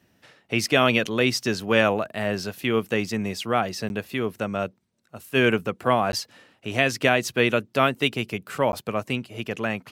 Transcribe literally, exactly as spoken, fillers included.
He's going at least as well as a few of these in this race, and a few of them are a third of the price. He has gate speed. I don't think he could cross, but I think he could land